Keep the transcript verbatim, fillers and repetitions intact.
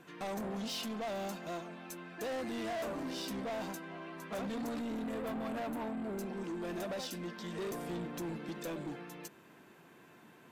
Awishibaha Beni awishibaha Bambi muline bamona mu mungulu Bana bashimikile fintu mpitamu